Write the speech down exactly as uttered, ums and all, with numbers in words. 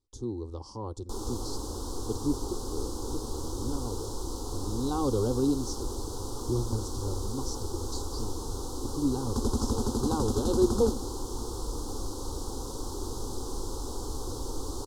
two of the heart increased. It grew quicker, louder, and louder every instant. He almost heard it must have been extreme. It grew louder, louder every moment.